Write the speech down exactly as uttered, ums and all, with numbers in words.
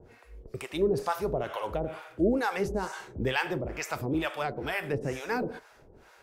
que tiene un espacio para colocar una mesa delante para que esta familia pueda comer, desayunar.